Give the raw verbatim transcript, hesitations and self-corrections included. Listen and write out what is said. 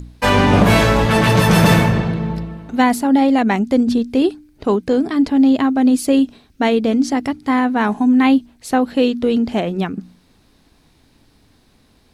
Và sau đây là bản tin chi tiết. Thủ tướng Anthony Albanese bay đến Jakarta vào hôm nay sau khi tuyên thệ nhậm